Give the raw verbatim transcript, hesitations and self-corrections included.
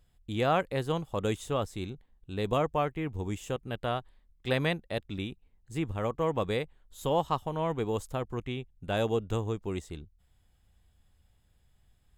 ইয়াৰ এজন সদস্য আছিল লেবাৰ পাৰ্টিৰ ভৱিষ্যৎ নেতা ক্লেমেণ্ট এটলি, যি ভাৰতৰ বাবে স্ব-শাসনৰ ব্যৱস্থাৰ প্ৰতি দায়বদ্ধ হৈ পৰিছিল।